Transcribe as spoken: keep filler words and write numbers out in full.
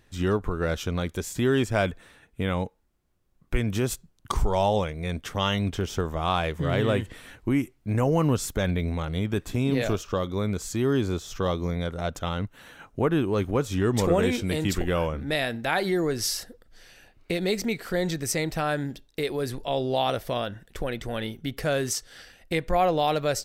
your progression. Like the series had, you know, been just crawling and trying to survive, right? Mm-hmm. Like we, no one was spending money. The teams yeah. were struggling. The series is struggling at that time. What is like? What's your motivation to keep tw- it going? Man, that year was. It makes me cringe. At the same time, it was a lot of fun. twenty twenty because it brought a lot of us